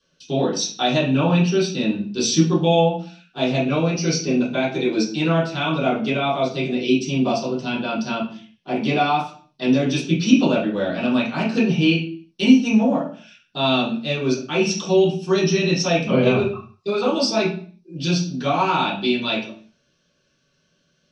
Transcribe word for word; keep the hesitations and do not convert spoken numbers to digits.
sports. I had no interest in the Super Bowl. I had no interest in the fact that it was in our town, that I would get off. I was taking the eighteen bus all the time downtown. I'd get off and there'd just be people everywhere. And I'm like, I couldn't hate anything more. Um, and it was ice cold, frigid. It's like, oh, yeah. it, was, it was almost like just God being like,